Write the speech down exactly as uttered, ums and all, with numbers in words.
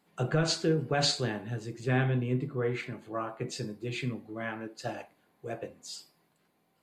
Augusta Westland has examined the integration of rockets and additional ground attack weapons.